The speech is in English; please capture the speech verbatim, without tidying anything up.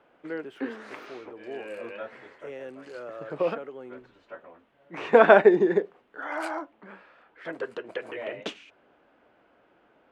This was before the war, yeah, and uh, shuttling. Yeah.